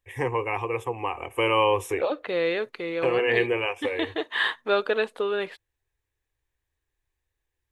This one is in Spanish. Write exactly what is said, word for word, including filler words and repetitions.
porque las otras son malas, pero sí, Ok, ok, terminé bueno. viendo las seis. Veo que eres todo un